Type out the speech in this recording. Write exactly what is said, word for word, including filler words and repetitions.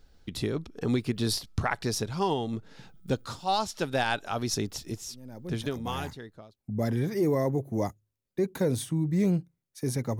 YouTube and we could just practice at home. The cost of that, obviously, it's it's there's no monetary cost. Ba da daɗewa ba kuwa dukkan su biyun sai suka